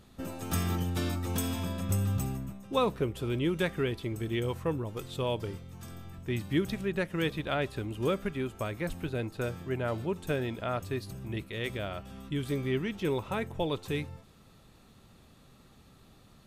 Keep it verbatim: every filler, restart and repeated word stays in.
Welcome to the new decorating video from Robert Sorby. These beautifully decorated items were produced by guest presenter, renowned wood turning artist Nick Agard, using the original high quality